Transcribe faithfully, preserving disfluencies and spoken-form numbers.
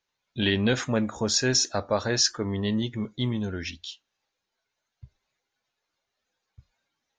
Les neuf mois de grossesse apparaissent comme une énigme immunologique.